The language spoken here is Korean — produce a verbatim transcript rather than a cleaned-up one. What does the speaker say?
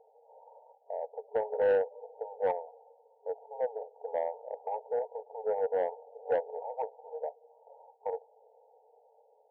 어, 백성들의 심정에 신뢰도 있지만 동시에 그 심정에 대한 이야기를 하고 있습니다.